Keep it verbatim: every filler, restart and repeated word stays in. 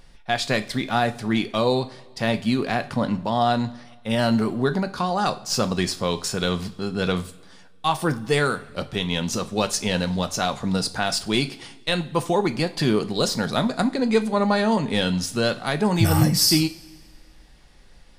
Hashtag three I three O, tag you at Clinton Bond, and we're going to call out some of these folks that have that have offered their opinions of what's in and what's out from this past week. And before we get to the listeners, I'm, I'm going to give one of my own ins that I don't even nice. see